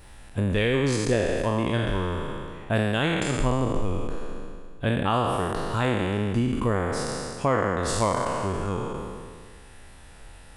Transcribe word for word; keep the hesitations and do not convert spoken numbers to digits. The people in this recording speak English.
and there sat on the emperor a knight upon the poop, and Alfred, hiding in deep grass, hardened his heart with hope.